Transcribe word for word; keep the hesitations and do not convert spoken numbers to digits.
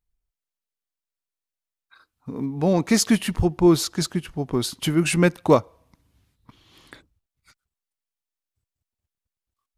Bon, qu'est-ce que tu proposes? Qu'est-ce que tu proposes? Tu veux que je mette quoi?